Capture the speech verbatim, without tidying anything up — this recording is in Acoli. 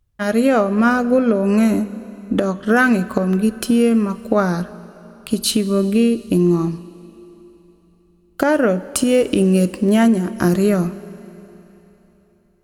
aryo ma gulunge dok rangi komgi tye makwar kicibogi i ngom. Karot tye i nget nyanya aryo.